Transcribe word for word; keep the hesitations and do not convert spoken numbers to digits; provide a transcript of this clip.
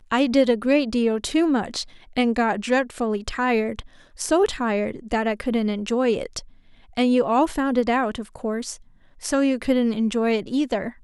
I did a great deal too much and got dreadfully tired, so tired that I couldn't enjoy it. And you all found it out, of course, so you couldn't enjoy it either.